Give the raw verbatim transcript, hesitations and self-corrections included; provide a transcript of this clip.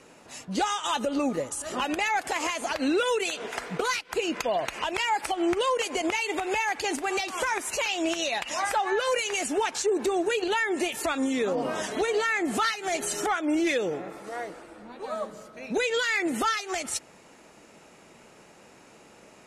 Y'all are the looters. America has looted black people. America looted the Native Americans when they first came here. So looting is what you do. We learned it from you. We learned violence from you. We learned violence